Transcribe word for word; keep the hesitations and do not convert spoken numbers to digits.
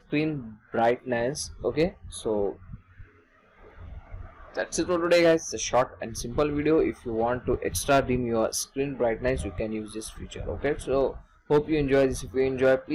screen brightness. Okay, so that's it for today guys. It's a short and simple video. If you want to extra dim your screen brightness, you can use this feature. Okay, so hope you enjoy this. If you enjoy, please